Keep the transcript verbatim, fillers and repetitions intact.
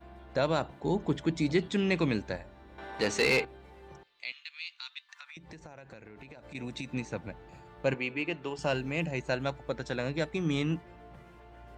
तब आपको कुछ-कुछ चीज़ें चुनने को मिलता है। जैसे एंड में आप इत अभी इत्ते सारा कर रहे हो, ठीक है? आपकी रुचि इतनी सब है। पर बीबीए के दो साल में, ढाई साल में आपको पता चलेगा कि आपकी मेन